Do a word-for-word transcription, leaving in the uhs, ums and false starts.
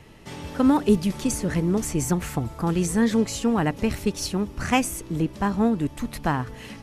Comment éduquer sereinement ses enfants quand les injonctions à la perfection pressent les parents de toutes parts,